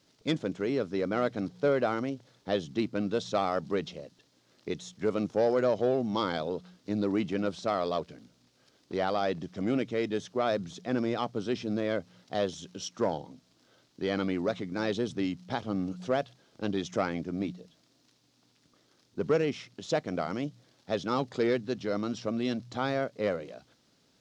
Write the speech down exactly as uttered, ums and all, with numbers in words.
Infantry of the American Third Army has deepened the Saar bridgehead. It's driven forward a whole mile in the region of Saarlautern. The Allied communique describes enemy opposition there as strong. The enemy recognizes the Patton threat and is trying to meet it. The British Second Army has now cleared the Germans from the entire area.